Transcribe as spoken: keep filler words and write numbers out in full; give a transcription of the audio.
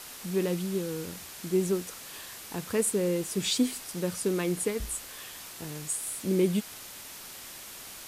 veut la vie euh, des autres. Après, c'est, ce shift vers ce mindset, euh, il met du